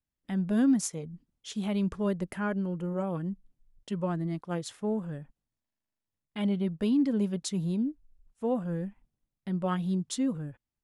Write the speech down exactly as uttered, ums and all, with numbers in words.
and Burma said she had employed the Cardinal de Rohan to buy the necklace for her, and it had been delivered to him, for her, and by him to her.